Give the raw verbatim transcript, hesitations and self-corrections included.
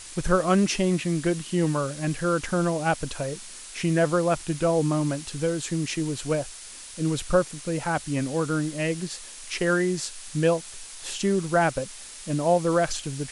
With her unchanging good humor and her eternal appetite, she never left a dull moment to those whom she was with, and was perfectly happy in ordering eggs, cherries, milk, stewed rabbit, and all the rest of the